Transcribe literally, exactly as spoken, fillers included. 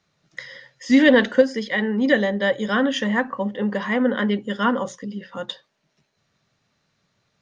Syrien hat kürzlich einen Niederländer iranischer Herkunft im Geheimen an den Iran ausgeliefert.